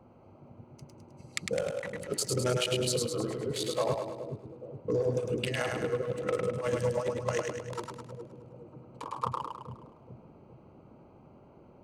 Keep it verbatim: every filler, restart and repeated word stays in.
That's the dimensions of the regular stop. Below the diameter of the white and white pipe.